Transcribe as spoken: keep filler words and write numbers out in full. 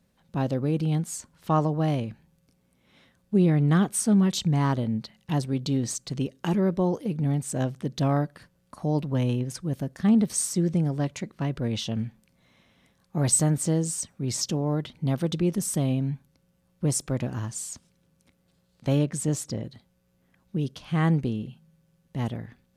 by the radiance, fall away. We are not so much maddened as reduced to the utterable ignorance of the dark, cold waves with a kind of soothing electric vibration. Our senses, restored never to be the same, whisper to us, they existed. We can be better.